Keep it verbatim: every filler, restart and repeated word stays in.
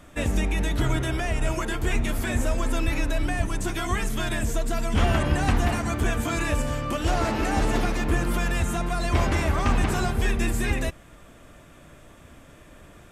Stick in the crib with the maid and with the picket fence. I'm with some niggas that mad, we took a risk for this. I'm talking Lord knows that I repent for this. But Lord knows if I get pinned for this, I probably won't get home until I'm fifty-six.